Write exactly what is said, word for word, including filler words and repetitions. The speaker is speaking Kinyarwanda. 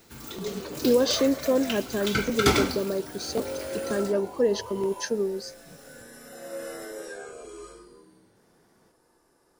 I Washington hatangiye ivugururwa rya Microsoft itangira gukoreshwa mu bucuruzi.